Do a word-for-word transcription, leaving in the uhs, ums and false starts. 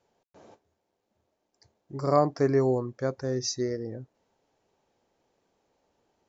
гранд элеон пятая серия